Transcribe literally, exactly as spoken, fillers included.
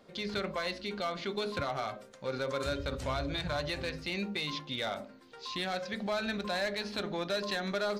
इक्कीस और बाईस की काविशों को सराहा और जबरदस्त अल्फाज में खराज तहसीन पेश किया। शेख आसिफ इकबाल ने बताया कि सरगोदा चैम्बर ऑफ